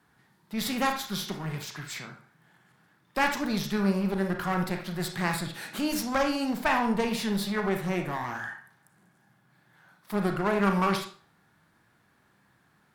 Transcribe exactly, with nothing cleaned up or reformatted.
Do you see? That's the story of Scripture. That's what he's doing even in the context of this passage. He's laying foundations here with Hagar for the greater mercy